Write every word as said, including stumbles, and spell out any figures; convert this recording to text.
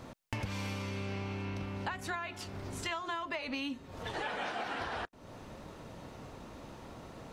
That's right, still no baby.